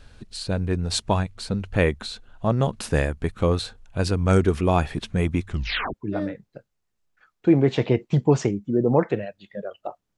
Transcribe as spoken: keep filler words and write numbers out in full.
and in the spikes and pegs are not there because as a mode of life it may be tranquillamente. Tu invece che tipo sei? Ti vedo molto energica in realtà.